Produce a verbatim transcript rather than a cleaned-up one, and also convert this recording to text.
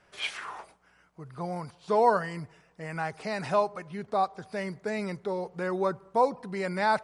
would go on soaring, and I can't help but you thought the same thing. And so there was supposed to be a natural